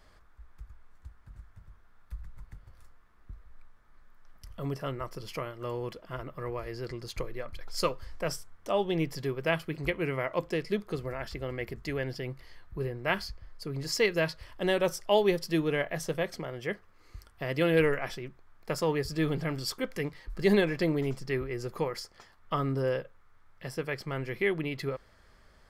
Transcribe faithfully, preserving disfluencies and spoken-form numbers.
And we tell it not to destroy and load, and otherwise it'll destroy the object. So that's all we need to do with that. We can get rid of our update loop because we're not actually going to make it do anything within that. So we can just save that, and now that's all we have to do with our S F X manager. Uh, the only other, actually, that's all we have to do in terms of scripting, but the only other thing we need to do is, of course, on the S F X manager here, we need to